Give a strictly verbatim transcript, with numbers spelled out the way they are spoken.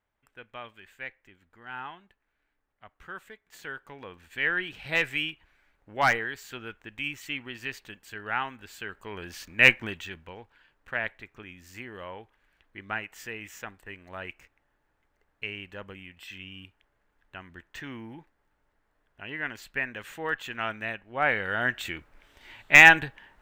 above effective ground, a perfect circle of very heavy wires so that the D C resistance around the circle is negligible, practically zero. We might say something like A W G number two. Now you're going to spend a fortune on that wire, aren't you? And